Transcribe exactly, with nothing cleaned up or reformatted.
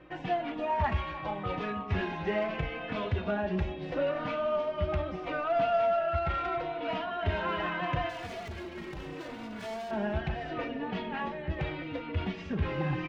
On a winter's day, cold your body so, so nice, so nice, so nice.